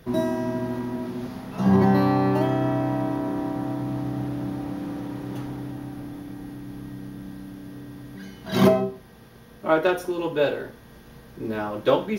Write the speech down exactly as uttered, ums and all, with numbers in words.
Alright, that's a little better. Now, don't be